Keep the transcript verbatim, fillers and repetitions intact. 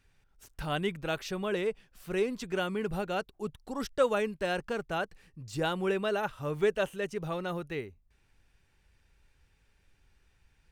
स्थानिक द्राक्षमळे फ्रेंच ग्रामीण भागात उत्कृष्ट वाईन तयार करतात, ज्यामुळे मला हवेत असल्याची भावना होते.